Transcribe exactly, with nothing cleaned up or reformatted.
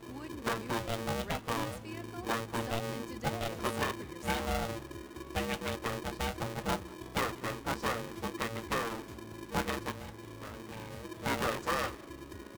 Wouldn't you end up wrecking this vehicle? Stop in today and see for yourself.